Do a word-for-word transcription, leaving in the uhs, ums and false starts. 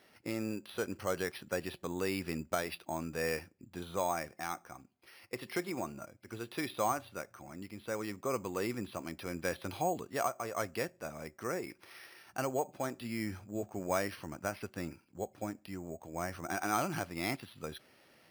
in certain projects that they just believe in based on their desired outcome. It's a tricky one though, because there's two sides to that coin. You can say, well, you've got to believe in something to invest and hold it. Yeah, I, I get that. I agree. And at what point do you walk away from it? That's the thing. What point do you walk away from it? And, and I don't have the answers to those.